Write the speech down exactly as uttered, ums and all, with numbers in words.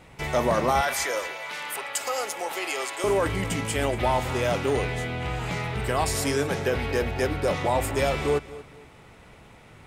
of our live show. For tons more videos, go to our YouTube channel, Wild for the Outdoors. You can also see them at w w w dot wild for the outdoors dot com.